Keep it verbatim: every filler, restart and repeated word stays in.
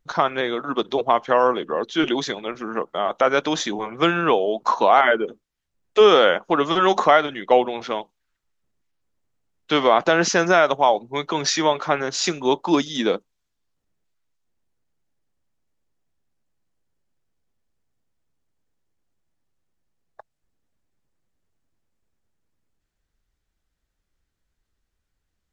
看这个日本动画片儿里边儿最流行的是什么呀？大家都喜欢温柔可爱的，对，或者温柔可爱的女高中生，对吧？但是现在的话，我们会更希望看见性格各异的，